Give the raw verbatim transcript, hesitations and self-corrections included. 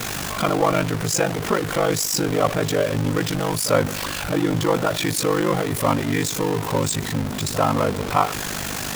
kind of one hundred percent, but pretty close to the arpeggiator in the original. So I hope you enjoyed that tutorial, hope you found it useful. Of course you can just download the pack